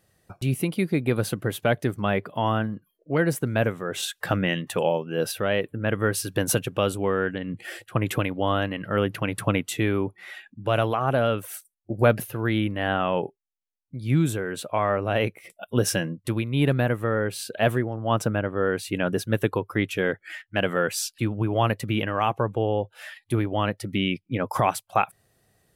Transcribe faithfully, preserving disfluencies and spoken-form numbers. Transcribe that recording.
Do you think you could give us a perspective, Mike, on where does the metaverse come into all of this, right? The metaverse has been such a buzzword in twenty twenty-one and early twenty twenty-two, but a lot of Web three now users are like, listen, do we need a metaverse? Everyone wants a metaverse, you know, this mythical creature metaverse. Do we want it to be interoperable? Do we want it to be, you know, cross-platform?